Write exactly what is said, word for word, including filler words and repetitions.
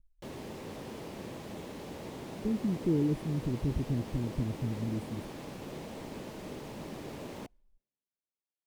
Thank you for listening to the Perfect Health Podcast on N B C.